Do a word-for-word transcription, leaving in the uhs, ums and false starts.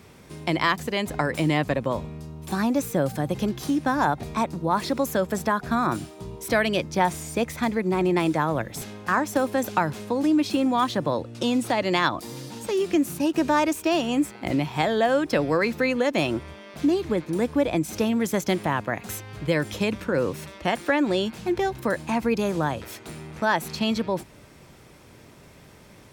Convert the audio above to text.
And accidents are inevitable. Find a sofa that can keep up at washable sofas dot com. Starting at just six hundred ninety-nine dollars, our sofas are fully machine washable inside and out, so you can say goodbye to stains and hello to worry-free living. Made with liquid and stain-resistant fabrics, they're kid-proof, pet-friendly, and built for everyday life. Plus, changeable